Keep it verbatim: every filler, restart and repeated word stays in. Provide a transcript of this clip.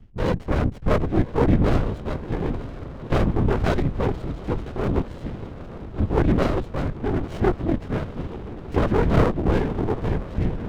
Well, Trump's probably forty miles back there, down from where Hattie Parsons jumped for a look-see, and forty miles back there in Shipley traffic, driving out of the way of the European theater.